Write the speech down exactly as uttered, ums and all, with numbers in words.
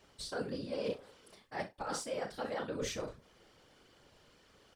sanglier à passer à travers l'eau chaude.